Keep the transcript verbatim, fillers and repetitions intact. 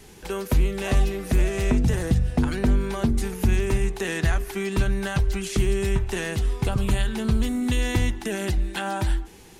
Don't feel elevated, I'm not motivated, I feel unappreciated, got me eliminated. uh,